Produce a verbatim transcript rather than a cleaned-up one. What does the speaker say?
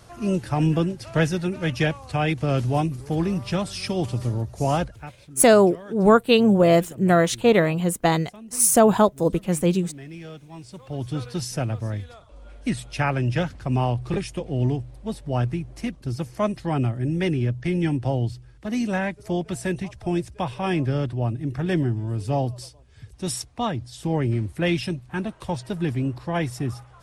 Incumbent President Recep Tayyip Erdogan falling just short of the required absolute So majority. Working with Nourish Catering has been so helpful because they do many Erdogan supporters to celebrate. His challenger, Kemal Kılıçdaroğlu, was widely tipped as a front-runner in many opinion polls, but he lagged four percentage points behind Erdogan in preliminary results, despite soaring inflation and a cost-of-living crisis.